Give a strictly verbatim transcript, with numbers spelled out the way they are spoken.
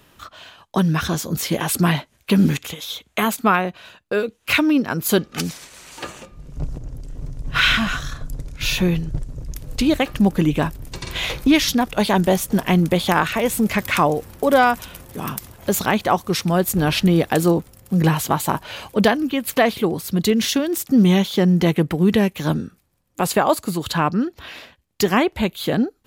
und mache es uns hier erstmal gemütlich. Erstmal äh, Kamin anzünden. Ach, schön. Direkt muckeliger. Ihr schnappt euch am besten einen Becher heißen Kakao oder, ja, es reicht auch geschmolzener Schnee, also ein Glas Wasser. Und dann geht's gleich los mit den schönsten Märchen der Gebrüder Grimm. Was wir ausgesucht haben? Drei Päckchen